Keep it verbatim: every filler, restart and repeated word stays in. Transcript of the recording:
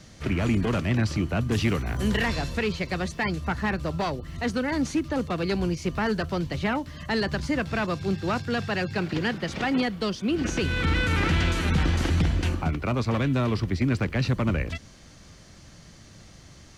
Rial Indoor Amena, ciutat de Girona. Raga, Freixa, Cabestany, Fajardo, Bou es donaran cita al pavelló municipal de Fontejau en la tercera prova puntuable per al Campionat d'Espanya dos mil cinc. Entrades a la venda a les oficines de Caixa Penedès.